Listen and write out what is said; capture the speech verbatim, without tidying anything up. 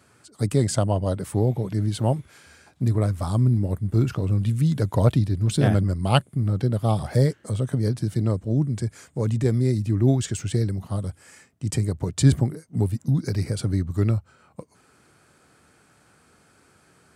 regeringssamarbejde foregår. Det er ligesom om Nikolaj Wammen, Morten Bødskov, så de hviler godt i det. Nu sidder ja. man med magten, og den er rar at have, og så kan vi altid finde noget at bruge den til, hvor de der mere ideologiske socialdemokrater, de tænker på et tidspunkt, må vi ud af det her, så vi kan begynde at